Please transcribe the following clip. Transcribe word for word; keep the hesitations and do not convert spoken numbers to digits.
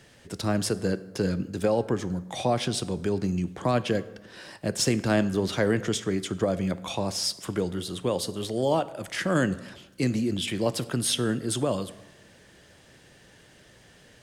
At the time said that um, developers were more cautious about building new project. At the same time, those higher interest rates were driving up costs for builders as well. So there's a lot of churn in the industry, lots of concern as well.